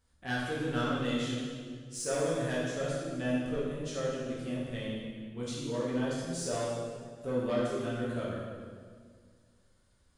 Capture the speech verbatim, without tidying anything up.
After the nomination, Selwyn had trusted men put in charge of the campaign, which he organized himself, though largely undercover.